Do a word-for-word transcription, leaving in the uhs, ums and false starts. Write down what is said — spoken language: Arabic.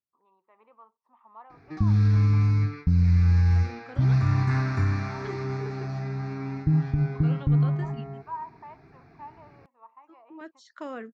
يعني بتعملي بطاطس محمرة وكده والّا مكرونة؟ مكرونة بطاطس؟ دي بقى fats وcalories وحاجة too إيه much carb.